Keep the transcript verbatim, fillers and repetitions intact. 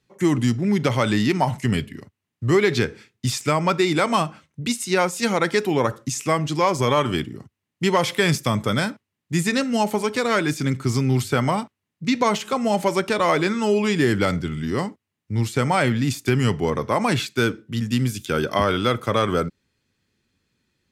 gördüğü bu müdahaleyi mahkum ediyor. Böylece İslam'a değil ama bir siyasi hareket olarak İslamcılığa zarar veriyor. Bir başka enstantane, dizinin muhafazakar ailesinin kızı Nursema, bir başka muhafazakar ailenin oğluyla evlendiriliyor. Nursema evli istemiyor bu arada ama işte bildiğimiz hikaye, aileler karar vermiyor.